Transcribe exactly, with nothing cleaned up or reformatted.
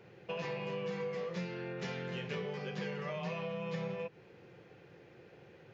You know that they're all